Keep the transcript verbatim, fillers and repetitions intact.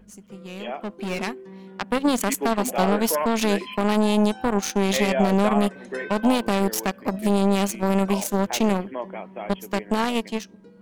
City Yale popiera a pevne zastáva stanovisko, že ich konanie neporušuje žiadne normy, odmietajúc tak obvinenia z vojnových zločinov. Podstatná je tiež